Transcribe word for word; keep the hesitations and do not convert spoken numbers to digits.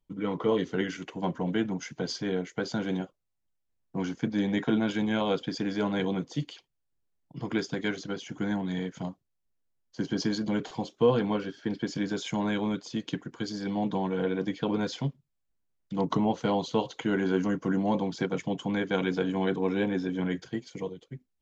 doublé encore, il fallait que je trouve un plan B, donc je suis passé, je suis passé ingénieur. Donc j'ai fait des, une école d'ingénieur spécialisée en aéronautique. Donc l'ESTACA, je sais pas si tu connais, on est, enfin, c'est spécialisé dans les transports, et moi j'ai fait une spécialisation en aéronautique et plus précisément dans la, la décarbonation. Donc comment faire en sorte que les avions ils polluent moins, donc c'est vachement tourné vers les avions à hydrogène, les avions électriques, ce genre de trucs.